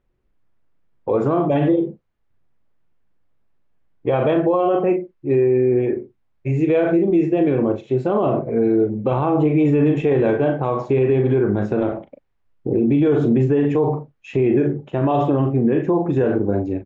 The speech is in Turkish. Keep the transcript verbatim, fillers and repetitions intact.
O zaman bence ya ben bu arada pek e, dizi veya film izlemiyorum açıkçası ama e, daha önceki izlediğim şeylerden tavsiye edebilirim. Mesela e, biliyorsun bizde çok şeydir. Kemal Sunal'ın filmleri çok güzeldir bence.